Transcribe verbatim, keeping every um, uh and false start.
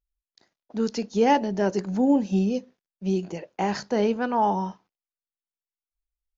Doe't ik hearde dat ik wûn hie, wie ik der echt even ôf.